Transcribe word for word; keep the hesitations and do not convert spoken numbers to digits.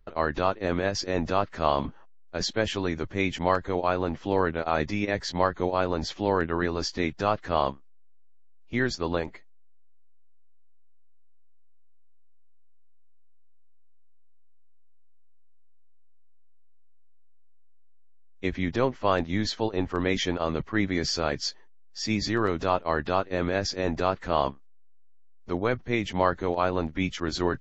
r dot m s n dot com, especially the page Marco Island Florida I D X Marco Islands Florida Real Estate dot com. Here's the link. If you don't find useful information on the previous sites, see zero dot r dot m s n dot com. The web page Marco Island Beach Resort